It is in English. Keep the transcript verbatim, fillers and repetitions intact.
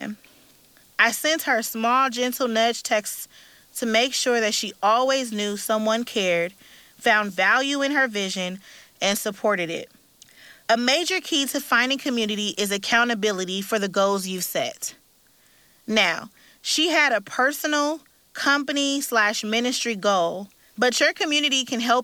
I sent her a small, gentle nudge text to make sure that she always knew someone cared, found value in her vision, and supported it. A major key to finding community is accountability for the goals you've set. Now, she had a personal, company slash ministry goal, but your community can help